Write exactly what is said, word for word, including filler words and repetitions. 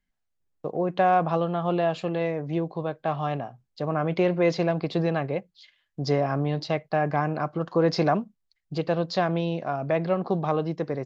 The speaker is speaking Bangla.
তো ওইটা ভালো না হলে আসলে ভিউ খুব একটা হয় না। যেমন আমি টের পেয়েছিলাম কিছুদিন আগে যে আমি হচ্ছে একটা গান আপলোড করেছিলাম, যেটার হচ্ছে আমি ব্যাকগ্রাউন্ড খুব ভালো দিতে পেরেছি।